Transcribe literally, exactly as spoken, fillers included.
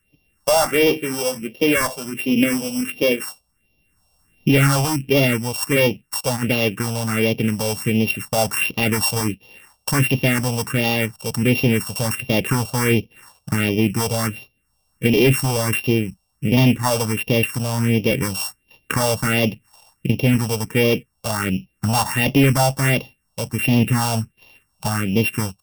Obviously, of the chaos of which he knows in this case. Yeah, we yeah, we'll still find out going on, I reckon, in both Mister Fox, obviously, testified on the trial. The condition is to testify truthfully. Uh, we did have an issue as to one part of his testimony that was qualified in terms of the court. Um, I'm not happy about that. At the same time, uh, Mister